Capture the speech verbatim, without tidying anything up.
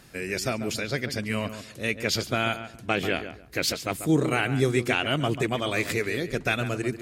Eh, ja saben vostès, aquest senyor eh, que s'està, vaja, que s'està forrant, ja ho dic ara, amb el tema de la E G B, que tant a Madrid